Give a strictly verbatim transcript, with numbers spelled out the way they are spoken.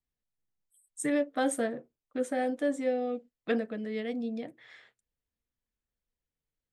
Sí me pasa. O sea, antes yo, bueno, cuando yo era niña,